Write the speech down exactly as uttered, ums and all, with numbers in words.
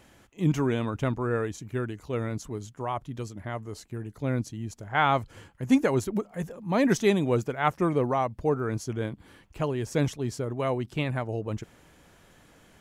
interim or temporary security clearance was dropped. He doesn't have the security clearance he used to have. I think that was – my understanding was that after the Rob Porter incident, Kelly essentially said, well, we can't have a whole bunch of